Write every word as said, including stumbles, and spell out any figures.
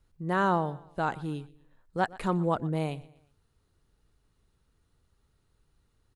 Now, thought he, let come what may.